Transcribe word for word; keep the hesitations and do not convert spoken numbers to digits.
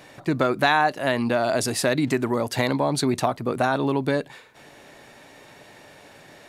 about that, and uh, as I said, he did the Royal Tannenbaum, so we talked about that a little bit.